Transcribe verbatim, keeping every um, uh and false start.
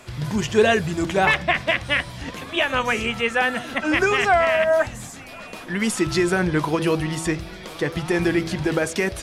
Bouge de là, le binoclard. Bien envoyé, Jason. Loser. Lui, c'est Jason, le gros dur du lycée. Capitaine de l'équipe de basket,